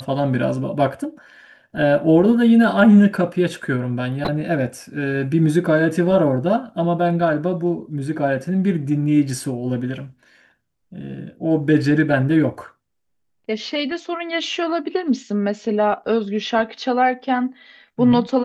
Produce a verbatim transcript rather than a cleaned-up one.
falan biraz baktım. Ee, orada da yine aynı kapıya çıkıyorum ben. Yani evet, e, bir müzik aleti var orada ama ben galiba bu müzik aletinin bir dinleyicisi olabilirim. Ee, o beceri bende yok. Ya şeyde sorun yaşıyor olabilir misin? Mesela Özgür şarkı çalarken Hı bu hı. notaları